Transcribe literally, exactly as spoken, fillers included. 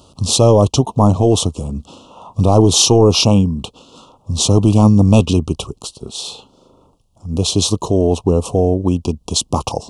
And so I took my horse again, and I was sore ashamed, and so began the medley betwixt us. And this is the cause wherefore we did this battle.